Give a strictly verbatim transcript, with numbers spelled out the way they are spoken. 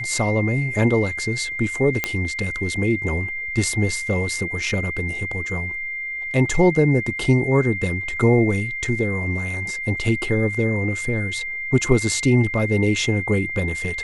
Salome and Alexis, before the king's death was made known, dismissed those that were shut up in the hippodrome, and told them that the king ordered them to go away to their own lands and take care of their own affairs, which was esteemed by the nation a great benefit.